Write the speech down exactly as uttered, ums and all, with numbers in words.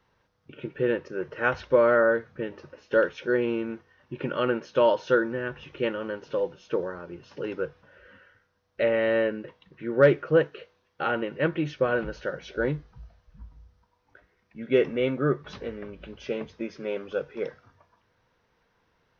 You can pin it to the taskbar, pin it to the start screen. You can uninstall certain apps. You can't uninstall the store, obviously, but and if you right-click on an empty spot in the start screen, you get name groups, and then you can change these names up here.